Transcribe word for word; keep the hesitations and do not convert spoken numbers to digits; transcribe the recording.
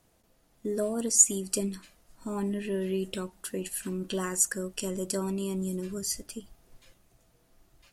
Law received an honorary doctorate from Glasgow Caledonian University.